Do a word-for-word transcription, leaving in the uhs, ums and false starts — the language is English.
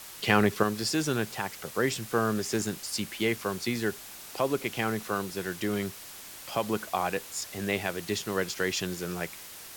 accounting firms. This isn't a tax preparation firm. This isn't C P A firms. These are public accounting firms that are doing public audits, and they have additional registrations and like